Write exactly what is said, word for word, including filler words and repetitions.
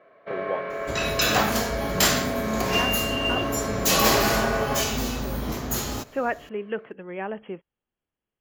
To actually look at the reality of